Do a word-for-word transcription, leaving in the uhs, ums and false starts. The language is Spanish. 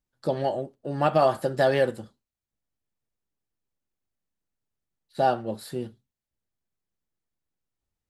como un, un mapa bastante abierto. Sandbox, sí.